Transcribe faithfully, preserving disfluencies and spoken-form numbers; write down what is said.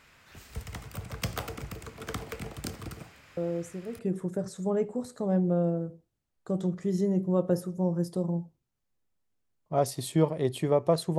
Euh, c'est vrai qu'il faut faire souvent les courses quand même euh, quand on cuisine et qu'on va pas souvent au restaurant. Ah, c'est sûr. Et tu vas pas souvent